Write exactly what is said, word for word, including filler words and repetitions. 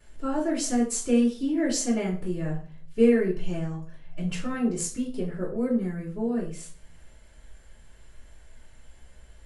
Father said stay here, said Anthea, very pale, and trying to speak in her ordinary voice.